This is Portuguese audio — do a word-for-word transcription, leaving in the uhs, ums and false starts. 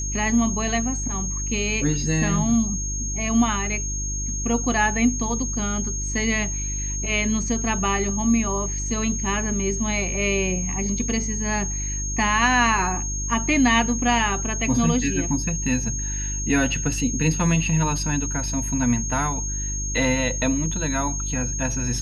traz uma boa elevação, porque Pois é. são, é uma área procurada em todo canto, seja é, no seu trabalho, home office ou em casa mesmo, é, é- a gente precisa estar atenado para para a Com certeza, tecnologia. com certeza. E ó, tipo assim, principalmente em relação à educação fundamental, é, é muito legal que as- essas